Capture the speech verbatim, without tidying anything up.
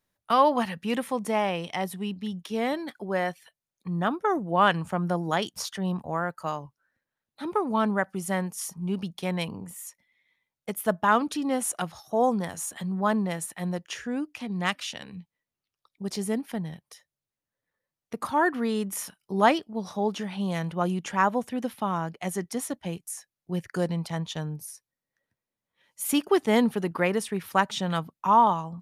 Oh, what a beautiful day as we begin with number one from the Light Stream Oracle. Number one represents new beginnings. It's the bountiness of wholeness and oneness and the true connection, which is infinite. The card reads, Light will hold your hand while you travel through the fog as it dissipates with good intentions. Seek within for the greatest reflection of all